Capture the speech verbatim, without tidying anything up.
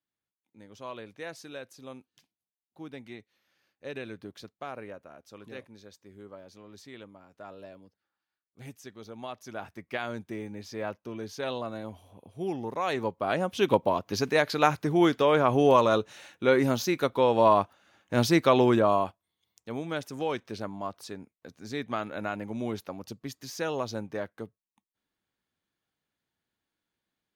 niin salilla. Tiesi silleen, että sillä on kuitenkin edellytykset pärjätä, että se oli Joo. teknisesti hyvä ja sillä oli silmää tälleen, mutta vitsi, kun se matsi lähti käyntiin, niin sieltä tuli sellainen hullu raivopää, ihan psykopaatti. Se, tiedätkö, se lähti huitoon ihan huolella, löi ihan sikakovaa, ihan sikalujaa. Ja mun mielestä se voitti sen matsin. Siitä mä en enää niinku muista, mutta se pisti sellaisen, tiedätkö,